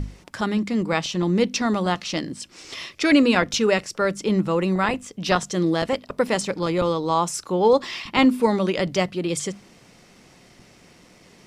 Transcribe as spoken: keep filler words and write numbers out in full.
Coming congressional midterm elections. Joining me are two experts in voting rights, Justin Levitt, a professor at Loyola Law School and formerly a deputy assistant